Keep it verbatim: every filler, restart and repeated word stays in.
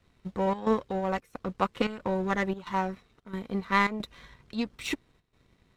bowl or like a bucket or whatever you have uh, in hand. You should